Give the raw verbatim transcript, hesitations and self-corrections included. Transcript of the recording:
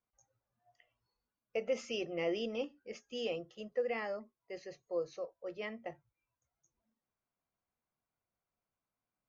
Es decir, Nadine es tía en quinto grado de su esposo Ollanta.